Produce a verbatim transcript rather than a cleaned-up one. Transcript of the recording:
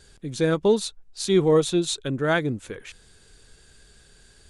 Examples: seahorses and dragonfish.